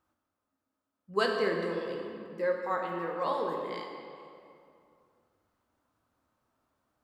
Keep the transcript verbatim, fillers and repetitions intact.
what they're doing, their part and their role in it.